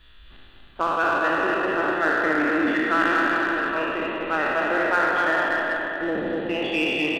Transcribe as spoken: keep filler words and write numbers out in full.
Initiation